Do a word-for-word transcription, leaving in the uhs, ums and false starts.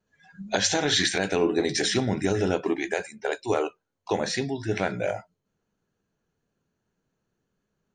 Està registrat a l'Organització Mundial de la Propietat Intel·lectual com a símbol d'Irlanda.